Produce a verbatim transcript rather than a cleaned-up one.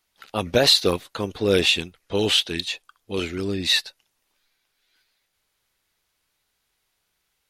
A best-of compilation, "Postage", was released.